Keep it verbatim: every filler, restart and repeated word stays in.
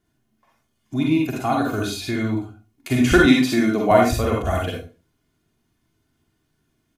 we need photographers to contribute to the Wise Photo Project.